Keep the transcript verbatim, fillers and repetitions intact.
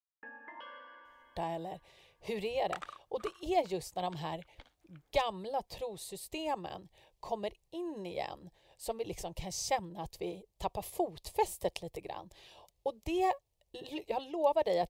Eller hur är det? Och det är just när de här gamla trosystemen kommer in igen som vi liksom kan känna att vi tappar fotfästet lite grann. Och det, jag lovar dig att